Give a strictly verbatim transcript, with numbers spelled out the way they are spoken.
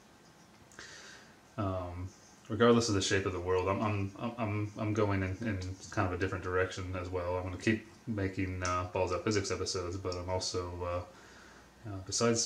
Um, regardless of the shape of the world, I'm I'm I'm I'm going in, in kind of a different direction as well. I'm going to keep making uh, Balls Out Physics episodes, but I'm also uh, uh, besides